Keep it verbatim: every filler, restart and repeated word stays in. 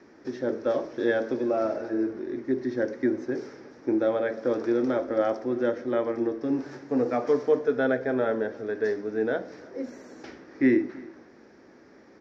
T shirt দাও, সে এতগুলা T shirt কিনছে কিন্তু আমার একটাও দিল না। আপনার আপু যে আসলে আবার নতুন কোনো কাপড় পরতে দেয় না কেন আমি আসলে এটাই বুঝি না। কি